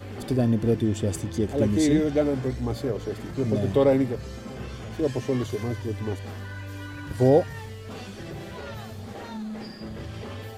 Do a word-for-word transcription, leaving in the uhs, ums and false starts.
Αυτή ήταν η πρώτη ουσιαστική εκτίμηση. Αλλά και δεν κάναμε προετοιμασία ουσιαστική. Οπότε ναι. τώρα είναι και όπως όλες οι ομάδες προετοιμάστηκαν. Εγώ